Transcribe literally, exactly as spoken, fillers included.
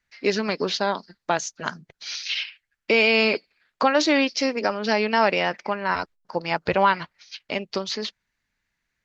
Y eso me gusta bastante. Eh, con los ceviches, digamos, hay una variedad con la comida peruana. Entonces,